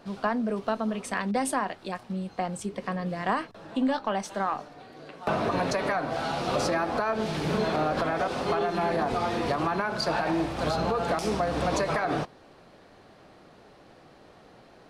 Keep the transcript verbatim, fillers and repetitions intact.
bukan berupa pemeriksaan dasar, yakni tensi tekanan darah hingga kolesterol. Pengecekan kesehatan uh, terhadap para nelayan, yang mana kesehatan tersebut kami mengecekkan